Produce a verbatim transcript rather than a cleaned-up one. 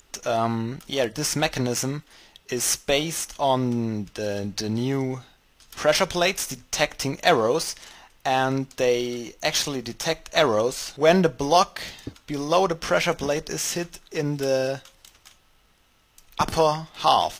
um, yeah, this mechanism is based on the, the new pressure plates detecting arrows, and they actually detect arrows when the block below the pressure plate is hit in the upper half.